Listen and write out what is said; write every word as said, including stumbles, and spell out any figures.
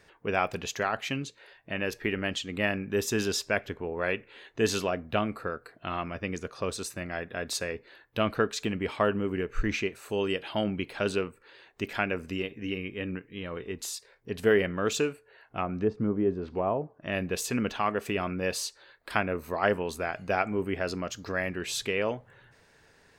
without the distractions. And as Peter mentioned, again, this is a spectacle, right? This is like Dunkirk, um, I think is the closest thing I'd, I'd say. Dunkirk's going to be a hard movie to appreciate fully at home because of the kind of the, the in, you know, it's it's very immersive. Um, this movie is as well. And the cinematography on this kind of rivals that. That movie has a much grander scale.